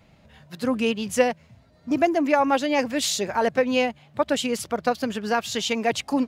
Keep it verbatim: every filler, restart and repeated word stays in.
w drugiej lidze. Nie będę mówiła o marzeniach wyższych, ale pewnie po to się jest sportowcem, żeby zawsze sięgać ku